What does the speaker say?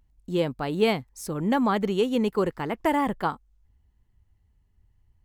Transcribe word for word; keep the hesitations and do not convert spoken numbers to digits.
என் பையன் சொன்ன மாதிரியே இன்னைக்கு ஒரு கலெக்டரா இருக்கான்.